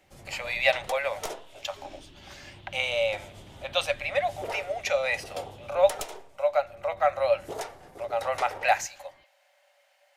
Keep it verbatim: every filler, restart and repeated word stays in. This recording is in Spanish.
que yo vivía en un pueblo con muchas cosas. Eh, entonces, primero curtí mucho de eso. Rock, rock and, rock and roll. Rock and roll más clásico.